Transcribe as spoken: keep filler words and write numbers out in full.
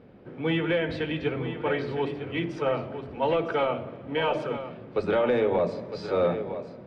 Мы являемся лидерами в производстве яйца, молока, мяса. Поздравляю вас с